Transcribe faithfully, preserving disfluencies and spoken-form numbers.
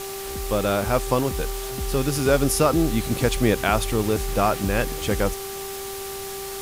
but uh, have fun with it. So this is Evan Sutton. You can catch me at astrolith dot net. Check out